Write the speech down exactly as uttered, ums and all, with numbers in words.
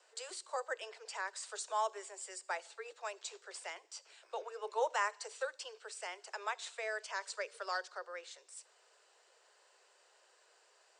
reduce corporate income tax for small businesses by three point two percent, but we will go back to thirteen percent, a much fairer tax rate for large corporations.